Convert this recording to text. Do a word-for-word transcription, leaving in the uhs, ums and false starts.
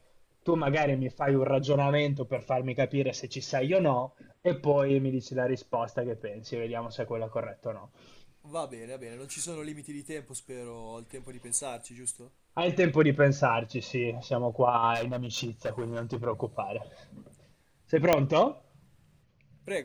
Tu magari mi fai un ragionamento per farmi capire se ci sei o no, e poi mi dici la risposta che pensi, e vediamo se è quella corretta o no. Va bene, va bene, non ci sono limiti di tempo, spero, ho il tempo di pensarci, giusto? Hai il tempo di pensarci, sì, siamo qua in amicizia, quindi non ti preoccupare. Sei pronto? Prego.